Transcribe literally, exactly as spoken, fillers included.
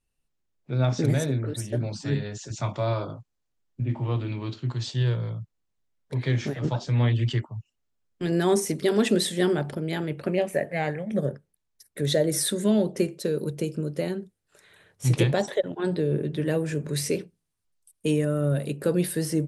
dernière Mais semaine. c'est Et je me cool suis dit, ça. bon, Ouais. c'est, c'est sympa euh, de découvrir de nouveaux trucs aussi euh, auxquels je suis Ouais, pas moi- forcément éduqué, quoi. non, c'est bien. Moi, je me souviens ma première, mes premières années à Londres, que j'allais souvent au Tate, au Tate Modern. C'était Ok. pas très loin de, de là où je bossais. Et, euh, et comme il faisait